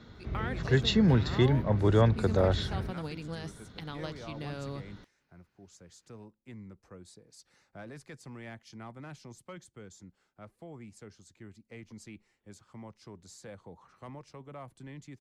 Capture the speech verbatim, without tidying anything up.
Включи мультфильм «А буренка Даша». They're still in the process. Uh, let's get some reaction now. The national spokesperson uh, for the Social Security Agency is Kgomotsho Disego. Kgomotsho, good afternoon to you.